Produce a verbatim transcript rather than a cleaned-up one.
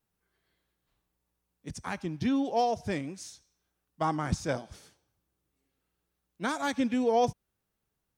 It's I can do all things by myself. Not I can do all things